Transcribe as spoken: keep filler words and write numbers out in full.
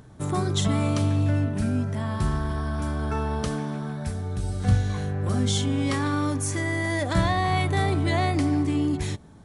风吹雨打，我需要